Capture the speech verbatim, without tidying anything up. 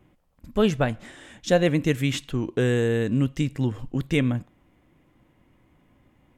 Pois bem, já devem ter visto uh, no título o tema